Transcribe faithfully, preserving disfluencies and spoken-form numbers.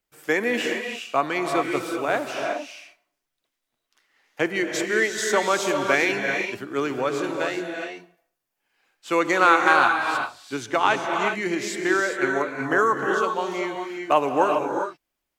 finish by means of the flesh? Have you experienced so much in vain if it really was in vain? So again, I ask, does God give you his Spirit and work miracles among you by the word